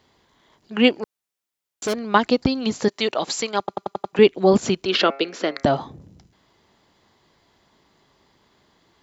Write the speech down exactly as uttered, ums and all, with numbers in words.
Great Western Marketing Institute of Singapore Great World City Shopping Centre.